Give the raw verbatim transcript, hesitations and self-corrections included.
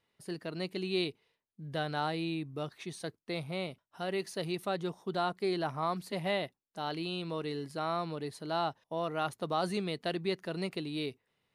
حاصل کرنے کے لیے دانائی بخش سکتے ہیں۔ ہر ایک صحیفہ جو خدا کے الہام سے ہے، تعلیم اور الزام اور اصلاح اور راستہ بازی میں تربیت کرنے کے لیے